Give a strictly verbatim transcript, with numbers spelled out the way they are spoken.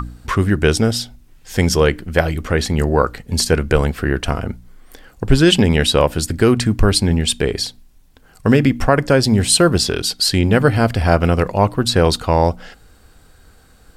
prove your business, things like value pricing your work instead of billing for your time, or positioning yourself as the go-to person in your space, or maybe productizing your services so you never have to have another awkward sales call,